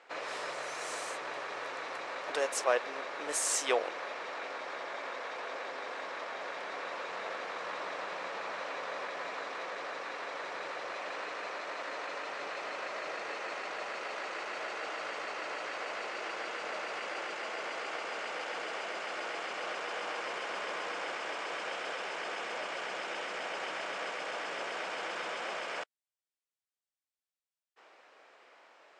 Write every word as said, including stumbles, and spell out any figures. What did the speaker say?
und der zweiten Mission.